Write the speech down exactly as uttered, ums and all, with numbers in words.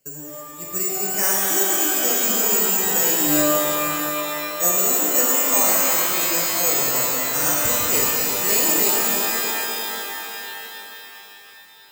E por ele ficar muito bonito daí, eu não, eu não posso ir a coluna, tá? Por quê? Nem